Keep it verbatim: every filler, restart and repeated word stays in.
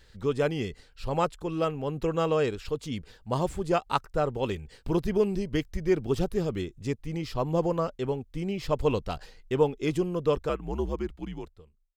জানিয়ে সমাজকল্যাণ মন্ত্রণালয়ের সচিব মাহফুজা আক্তার বলেন, প্রতিবন্ধী ব্যক্তিদের বোঝাতে হবে যে তিনি সম্ভাবনা এবং তিনিই সফলতা এবং এজন্য দরকার মনোভাবের পরিবর্তন